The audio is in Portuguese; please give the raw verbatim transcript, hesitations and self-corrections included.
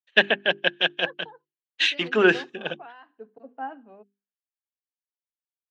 Gente, Inclu vamos para o quarto, por favor.